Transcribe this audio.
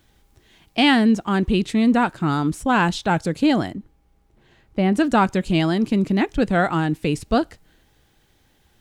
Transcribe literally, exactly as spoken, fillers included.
and on patreon.com slash Doctor Kaelin. Fans of Doctor Kaelin can connect with her on Facebook,